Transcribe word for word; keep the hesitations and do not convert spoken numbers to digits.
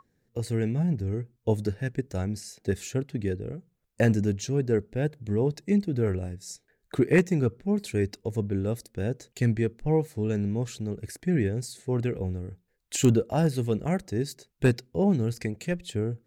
as a reminder of the happy times they've shared together and the joy their pet brought into their lives. Creating a portrait of a beloved pet can be a powerful and emotional experience for their owner. Through the eyes of an artist, pet owners can capture